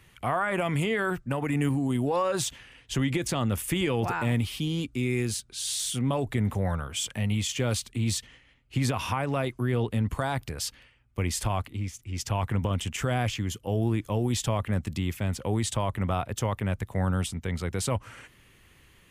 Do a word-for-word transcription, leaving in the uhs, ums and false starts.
all right, I'm here. Nobody knew who he was. So he gets on the field, wow. and he is smoking corners. And he's just, he's he's a highlight reel in practice. But he's talk he's he's talking a bunch of trash. He was always, always talking at the defense, always talking about talking at the corners and things like that. So